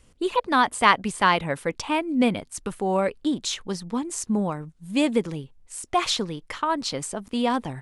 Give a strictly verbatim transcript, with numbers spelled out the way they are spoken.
He had not sat beside her for ten minutes before each was once more vividly, specially conscious of the other.